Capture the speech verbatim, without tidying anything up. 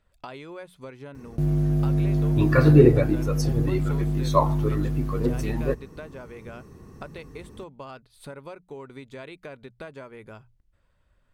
In caso di legalizzazione dei brevetti software, le piccole aziende ਦਿੱਤਾ ਜਾਵੇਗਾ ਅਤੇ ਇਸ ਤੋਂ ਬਾਅਦ ਸਰਵਰ ਕੋਡ ਵੀ ਜਾਰੀ ਕਰ ਦਿੱਤਾ ਜਾਵੇਗਾ।